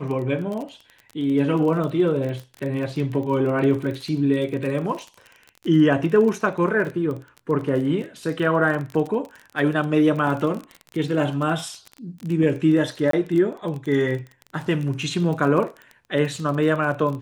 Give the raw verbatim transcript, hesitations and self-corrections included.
volvemos. Y es lo bueno, tío, de tener así un poco el horario flexible que tenemos. Y a ti te gusta correr, tío, porque allí sé que ahora en poco hay una media maratón que es de las más divertidas que hay, tío, aunque hace muchísimo calor. Es una media maratón